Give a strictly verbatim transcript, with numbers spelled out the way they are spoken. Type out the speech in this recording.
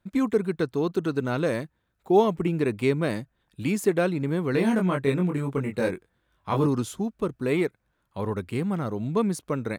Computer கிட்ட தோத்துட்டதுனால "கோ" அப்படிங்கற கேம லீ Sedol இனிமே விளையாட மாட்டேன்னு முடிவு பண்ணிட்டாரு. அவர் ஒரு சூப்பர் பிளேயர், அவரோட கேம நான் ரொம்ப மிஸ் பண்றேன்.